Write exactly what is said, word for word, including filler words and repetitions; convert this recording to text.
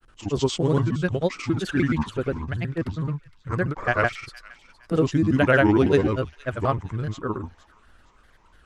zoals sommige de monsters creatures with magnetism in their past, those who directly live and have confidence earth.